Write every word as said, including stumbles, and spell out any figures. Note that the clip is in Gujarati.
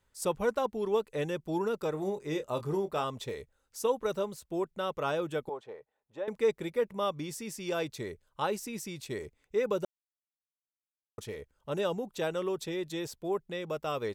સફળતાપૂર્વક એને પૂર્ણ કરવું એ અઘરું કામ છે. સૌપ્રથમ સ્પોર્ટના પ્રાયોજકો છે, જેમ કે ક્રિકેટમાં બીસીસીઆઈ છે, આઈસીસી છે, એ બધા છે અને અમુક ચેનલો છે જે સ્પોર્ટને બતાવે